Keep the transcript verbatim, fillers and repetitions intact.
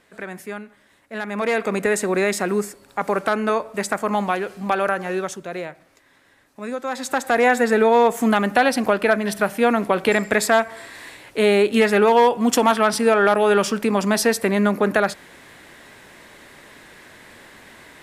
Prevención en la memoria del Comité de Seguridad y Salud, aportando de esta forma un valor añadido a su tarea. Como digo, todas estas tareas, desde luego, fundamentales en cualquier administración o en cualquier empresa eh, y, desde luego, mucho más lo han sido a lo largo de los últimos meses, teniendo en cuenta las